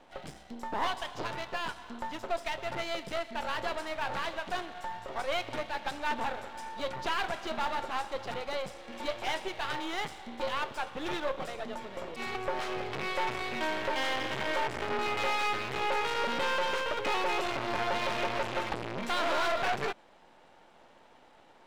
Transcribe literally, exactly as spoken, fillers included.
बहुत अच्छा बेटा, जिसको कहते थे ये इस देश का राजा बनेगा, राजरत्न, और एक बेटा गंगाधर। ये चार बच्चे बाबा साहब के चले गए। ये ऐसी कहानी है कि आपका दिल भी रो पड़ेगा जब सुनेंगे।